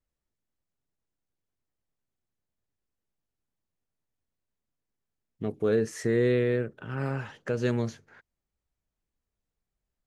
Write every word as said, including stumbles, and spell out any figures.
No puede ser. Ah, ¿qué hacemos?